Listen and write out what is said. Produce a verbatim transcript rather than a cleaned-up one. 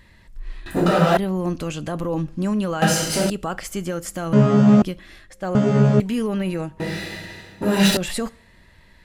Уговаривал он тоже добром, не унялась, всякие пакости делать стала. Стала, бил он ее. Ой, что ж, все